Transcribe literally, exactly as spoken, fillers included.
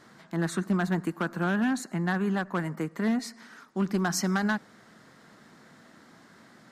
En las últimas veinticuatro horas, en Ávila cuarenta y tres, última semana